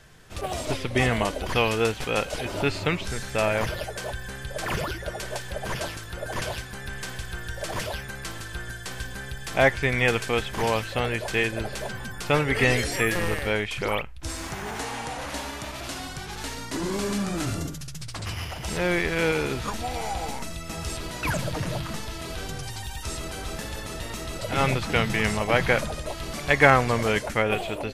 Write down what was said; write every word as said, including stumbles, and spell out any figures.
This would be him up to throw this, but it's this Simpson style. Actually, near the first boss, some of these stages, some of the beginning stages are very short. There he is! And I'm just gonna beat him up. I got, I got unlimited credits with this.